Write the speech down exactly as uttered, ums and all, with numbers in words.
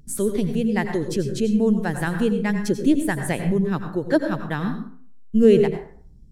Số thành viên là tổ trưởng chuyên môn và giáo viên đang trực tiếp giảng dạy môn học của cấp học đó. Người đã